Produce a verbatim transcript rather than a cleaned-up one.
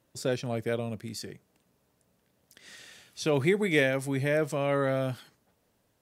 session like that on a P C. So here we have, we have our uh,